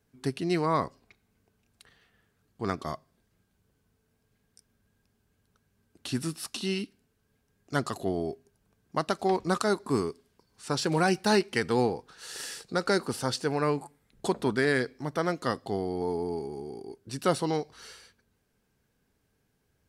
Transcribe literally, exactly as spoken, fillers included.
的にはこうなんか傷つきなんかこうまたこう仲良くさせてもらいたいけど仲良くさせてもらうことでまたなんかこう実はその